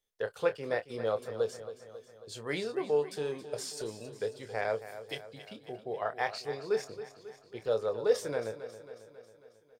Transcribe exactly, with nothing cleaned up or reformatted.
They're clicking that email to listen. It's reasonable to assume that you have fifty people who are actually listening because a listening